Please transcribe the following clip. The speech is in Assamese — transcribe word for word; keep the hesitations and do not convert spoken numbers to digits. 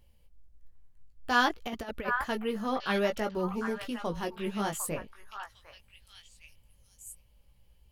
তাত এটা প্ৰেক্ষাগৃহ আৰু এটা বহুমুখী সভাগৃহ আছে।